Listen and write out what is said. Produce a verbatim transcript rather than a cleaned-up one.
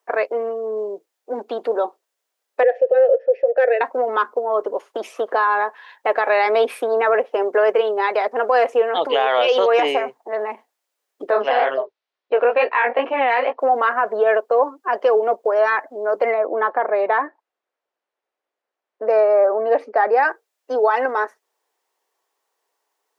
un, un título. Pero sí cuando son carreras como más como tipo física, la carrera de medicina, por ejemplo, veterinaria, eso no puedo decir no, no claro, y voy sí. a hacer, ¿entendés? Entonces, claro. yo creo que el arte en general es como más abierto a que uno pueda no tener una carrera de universitaria igual nomás